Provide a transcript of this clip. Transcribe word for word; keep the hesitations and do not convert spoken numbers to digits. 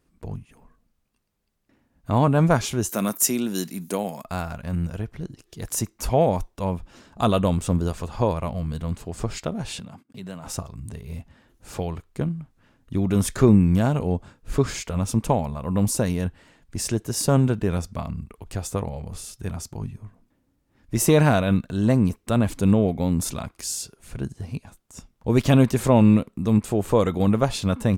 bojor. Ja, den vers vi stannar till vid idag är en replik, ett citat av alla de som vi har fått höra om i de två första verserna i denna psalm. Det är folken, jordens kungar och furstarna som talar, och de säger: vi sliter sönder deras band och kastar av oss deras bojor. Vi ser här en längtan efter någon slags frihet. Och vi kan utifrån de två föregående verserna tänka